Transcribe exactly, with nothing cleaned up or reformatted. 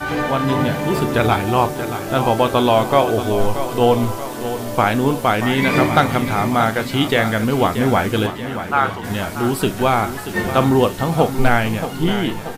วันหนึ่งเนี่ยรู้สึกจะหลายรอบท่านผบ.ตร.ก็โอ้โหโดนฝ่ายนู้นฝ่ายนี้นะครับตั้งคำถามมาก็ชี้แจงกันไม่หวัดไม่ไหวกันเลยล่าสุดเนี่ยรู้สึกว่าตำรวจทั้งหกนายเนี่ยที่